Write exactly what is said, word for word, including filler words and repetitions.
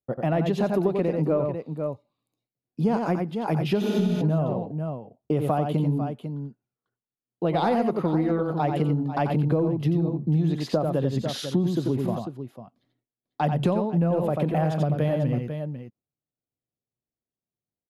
And I just have to look at it and go, yeah, I, I just don't know if I can, if I can, like I have a career, I can, I can go do music stuff that is exclusively fun. I don't know if I can ask my bandmate